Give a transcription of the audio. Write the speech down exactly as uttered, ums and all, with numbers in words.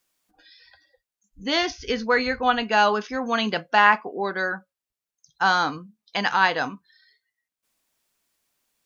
This is where you're going to go if you're wanting to back order um, an item.